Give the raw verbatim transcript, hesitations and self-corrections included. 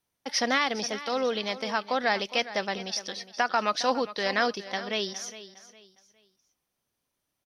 Selleks on äärmiselt oluline teha korralik ettevalmistus, tagamaks ohutu ja nauditav reis.